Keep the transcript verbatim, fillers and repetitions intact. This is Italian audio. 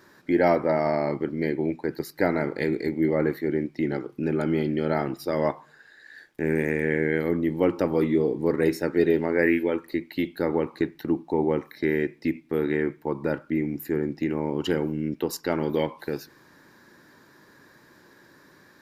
ispirata per me, comunque Toscana e- equivale Fiorentina nella mia ignoranza, va. Eh, ogni volta voglio, vorrei sapere magari qualche chicca, qualche trucco, qualche tip che può darvi un fiorentino, cioè un toscano doc.